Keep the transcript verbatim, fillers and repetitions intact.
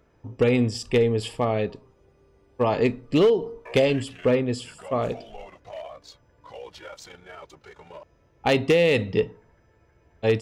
brain's game is fried. Right, little game's brain is fried. Call Jeff's in now to pick him up. I did. I